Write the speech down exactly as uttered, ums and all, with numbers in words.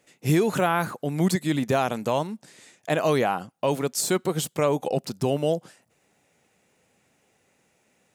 Heel graag ontmoet ik jullie daar en dan. En oh ja, over dat suppen gesproken op de Dommel.